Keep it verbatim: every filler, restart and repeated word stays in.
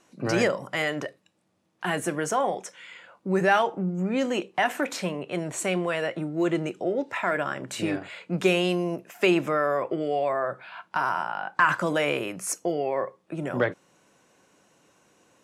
right. deal. And as a result, without really efforting in the same way that you would in the old paradigm to yeah. gain favor or uh, accolades or, you know, right.